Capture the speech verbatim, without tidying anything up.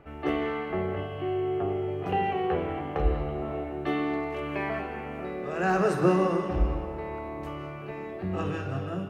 When I was born,